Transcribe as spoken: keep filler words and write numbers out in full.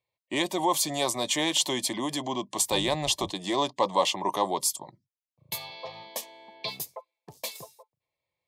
И это вовсе не означает, что эти люди будут постоянно что-то делать под вашим руководством.